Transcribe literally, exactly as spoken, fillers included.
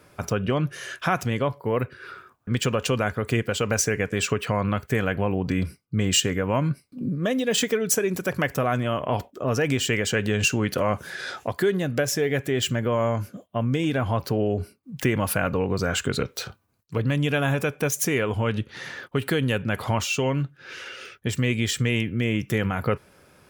átadjon. Hát még akkor micsoda csodákra képes a beszélgetés, hogyha annak tényleg valódi mélysége van. Mennyire sikerült szerintetek megtalálni a, a, az egészséges egyensúlyt, a, a könnyed beszélgetés, meg a, a mélyreható témafeldolgozás között? Vagy mennyire lehetett ez cél, hogy, hogy könnyednek hasson, és mégis mély, mély témákat